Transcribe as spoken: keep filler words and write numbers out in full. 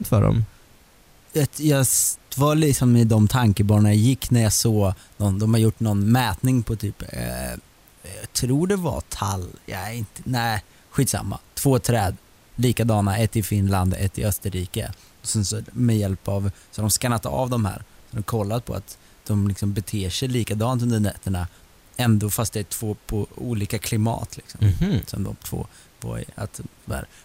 för dem? Jag, jag var liksom i de tankebanorna jag gick när jag såg någon, de har gjort någon mätning på typ eh, jag tror det var tall, jag är inte, nej, skitsamma, två träd likadana, ett i Finland, ett i Österrike, och sen så med hjälp av, så de skannat av de här, så de kollat på att de liksom beter sig likadant under nätterna ändå, fast det är två på olika klimat liksom, mm-hmm. som de två på att,